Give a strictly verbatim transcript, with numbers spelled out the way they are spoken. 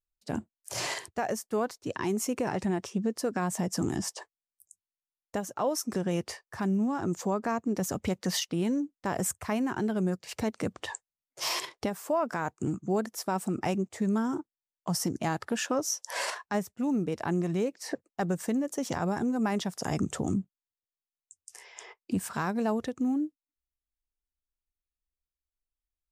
da es dort die einzige Alternative zur Gasheizung ist. Das Außengerät kann nur im Vorgarten des Objektes stehen, da es keine andere Möglichkeit gibt. Der Vorgarten wurde zwar vom Eigentümer aus dem Erdgeschoss als Blumenbeet angelegt, er befindet sich aber im Gemeinschaftseigentum. Die Frage lautet nun: